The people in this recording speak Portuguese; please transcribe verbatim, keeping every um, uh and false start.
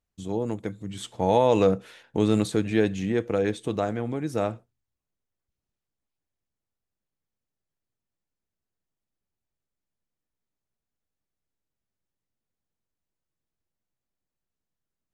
usou no tempo de escola, usa no seu dia a dia para estudar e memorizar.